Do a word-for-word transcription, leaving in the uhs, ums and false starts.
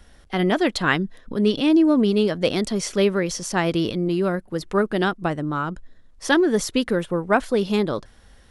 At another time, when the annual meeting of the Anti-Slavery Society in New York was broken up by the mob, some of the speakers were roughly handled.